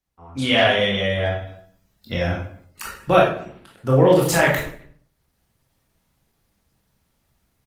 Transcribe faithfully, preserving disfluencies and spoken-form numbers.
Yeah, yeah, yeah, yeah. Yeah. But the world of tech